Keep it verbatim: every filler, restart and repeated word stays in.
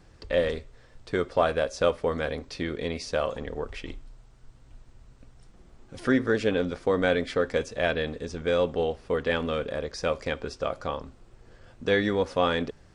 A to apply that cell formatting to any cell in your worksheet. A free version of the Formatting Shortcuts add-in is available for download at excel campus dot com. There you will find